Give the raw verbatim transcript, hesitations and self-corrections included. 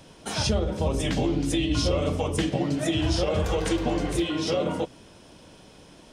Shirt, fuzzy, bunty, shirt, fuzzy, bunty, shirt, fuzzy, bunty, shirt.